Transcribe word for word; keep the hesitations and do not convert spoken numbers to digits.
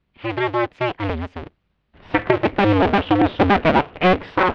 हैदराबाद से अली हसन, सेक्रेटरी तंजीम सुबह सुबह के वक्त एक साथ